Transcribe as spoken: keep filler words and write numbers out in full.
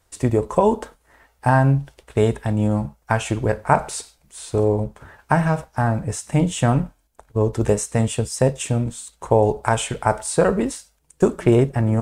Studio Code and create a new Azure Web Apps. So I have an extension. Go to the extension section called Azure App Service to create a new